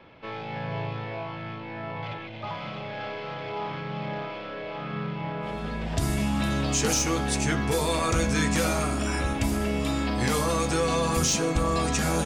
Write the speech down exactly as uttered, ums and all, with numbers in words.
چه شد که بار دیگر یاد آشنا کرد